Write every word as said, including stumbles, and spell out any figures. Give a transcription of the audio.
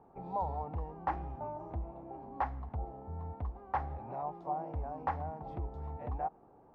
morning, and I'll find you, and I